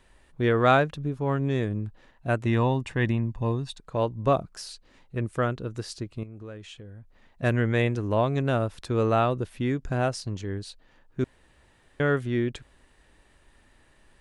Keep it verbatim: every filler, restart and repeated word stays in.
We arrived before noon at the old trading post called Buck's in front of the Stickeen Glacier, and remained long enough to allow the few passengers who our view to